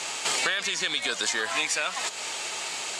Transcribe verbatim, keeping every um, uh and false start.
Ramsey's gonna be good this year. You think so?